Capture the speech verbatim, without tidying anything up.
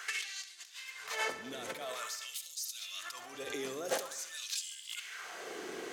Na Kalersov Ostrava to bude i letos velký.